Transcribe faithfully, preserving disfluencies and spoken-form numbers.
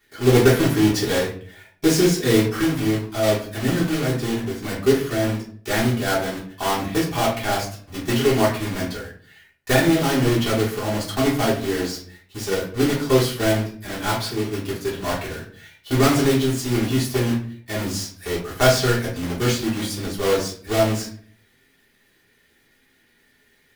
A little different for you today. This is a preview of an interview I did with my good friend Danny Gavin on his podcast, The Digital Marketing Mentor. Danny and I know each other for almost twenty-five years. He's a really close friend and an absolutely gifted marketer. He runs an agency in Houston and is a professor at the University of Houston, as well as runs